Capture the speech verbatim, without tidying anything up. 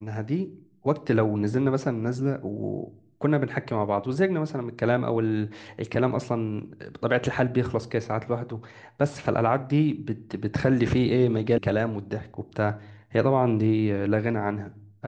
انها دي وقت لو نزلنا مثلا نازله وكنا بنحكي مع بعض وزهقنا مثلا من الكلام او ال... الكلام اصلا بطبيعه الحال بيخلص كده ساعات لوحده. بس فالالعاب دي بت... بتخلي فيه ايه مجال كلام والضحك وبتاع. هي طبعا دي لا غنى عنها.